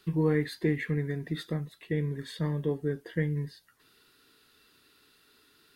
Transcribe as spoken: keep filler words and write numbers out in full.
Away station in the distance came the sound of the trains.